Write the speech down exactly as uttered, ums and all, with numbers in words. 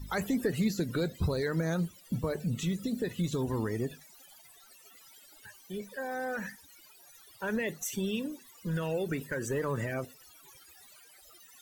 I think that he's a good player, man. But do you think that he's overrated? Uh, on that team, no, because they don't have